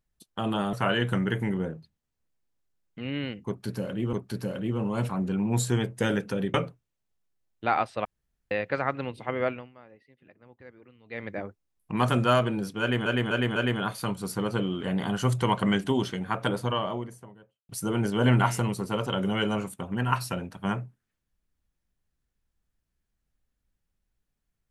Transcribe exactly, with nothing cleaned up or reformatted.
انا عليه كان بريكنج باد. امم. كنت تقريبا كنت تقريبا واقف عند الموسم الثالث تقريبا. لا الصراحه، آه، كذا حد من صحابي بقى اللي هم دايسين في الاجنبي وكده بيقولوا انه جامد قوي. عامة ده بالنسبة لي ده لي ده لي ده لي من أحسن المسلسلات ال... يعني أنا شفته ما كملتوش، يعني حتى الإثارة أوي لسه ما جاتش، بس ده بالنسبة لي من أحسن امم. المسلسلات الأجنبية اللي أنا شفتها، من أحسن، أنت فاهم.